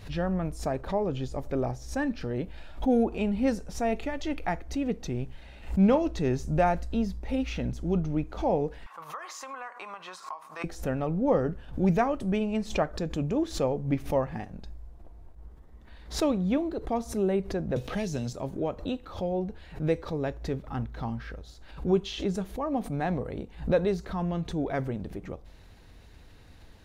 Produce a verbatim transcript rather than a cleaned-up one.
German psychologist of the last century, who in his psychiatric activity noticed that his patients would recall very similar images of the external world without being instructed to do so beforehand. So Jung postulated the presence of what he called the collective unconscious, which is a form of memory that is common to every individual.